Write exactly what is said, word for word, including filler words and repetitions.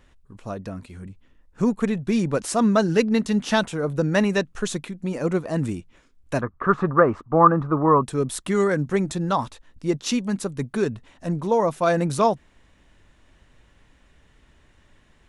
replied Don Quixote. "Who could it be but some malignant enchanter of the many that persecute me out of envy, that accursed race born into the world to obscure and bring to naught the achievements of the good, and glorify and exalt